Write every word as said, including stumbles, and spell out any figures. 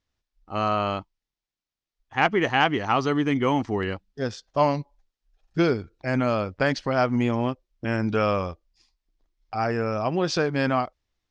Uh, happy to have you. How's everything going for you? Yes, um, good. And uh, thanks for having me on. And uh, I uh, I want to say, man, I